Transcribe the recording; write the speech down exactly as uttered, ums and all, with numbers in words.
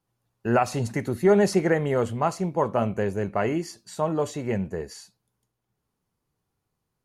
Las instituciones y gremios más importantes del país son los siguientes.